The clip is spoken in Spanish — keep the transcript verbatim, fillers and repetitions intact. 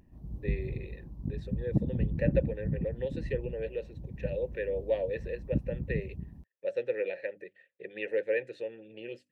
de, de sonido de fondo, me encanta ponérmelo. No sé si alguna vez lo has escuchado, pero wow, es, es bastante, bastante relajante. Eh, mis referentes son Nils